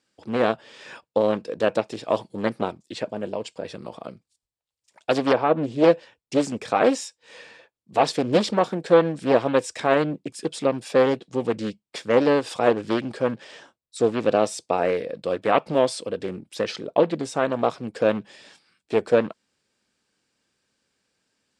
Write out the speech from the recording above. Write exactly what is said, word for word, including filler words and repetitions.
mehr. Und da dachte ich auch: „Moment mal, ich habe meine Lautsprecher noch an.“ Also, wir haben hier diesen Kreis. Was wir nicht machen können, wir haben jetzt kein X Y-Feld, wo wir die Quelle frei bewegen können, so wie wir das bei Dolby Atmos oder dem Spatial Audio Designer machen können. Wir können